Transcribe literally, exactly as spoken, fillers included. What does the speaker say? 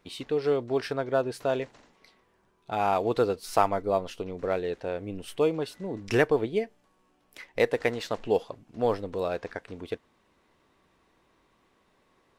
Миссии тоже больше награды стали. А вот этот самое главное, что не убрали, это минус стоимость. Ну, для ПВЕ это, конечно, плохо. Можно было это как-нибудь...